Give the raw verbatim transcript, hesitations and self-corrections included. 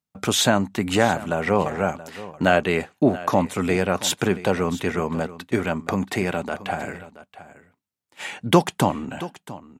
Procentig jävla röra när det okontrollerat sprutar runt i rummet ur en punkterad artär. Doktorn